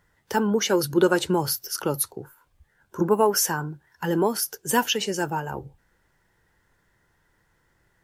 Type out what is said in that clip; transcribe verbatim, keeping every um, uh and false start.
Tam musiał zbudować most z klocków. Próbował sam, ale most zawsze się zawalał.